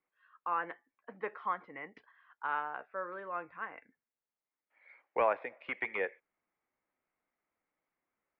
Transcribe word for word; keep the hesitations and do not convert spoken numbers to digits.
on the continent uh, for a really long time. Well, I think keeping it